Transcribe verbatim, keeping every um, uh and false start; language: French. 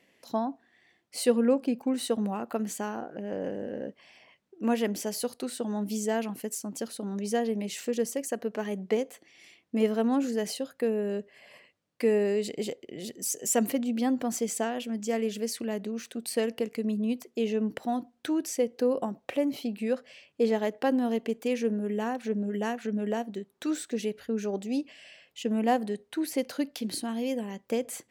sur l'eau qui coule sur moi, comme ça. Euh, moi, j'aime ça surtout sur mon visage, en fait, sentir sur mon visage et mes cheveux. Je sais que ça peut paraître bête, mais vraiment, je vous assure que, que je, je, je, ça me fait du bien de penser ça. Je me dis, allez, je vais sous la douche toute seule quelques minutes et je me prends toute cette eau en pleine figure et j'arrête pas de me répéter, je me lave, je me lave, je me lave de tout ce que j'ai pris aujourd'hui. Je me lave de tous ces trucs qui me sont arrivés dans la tête.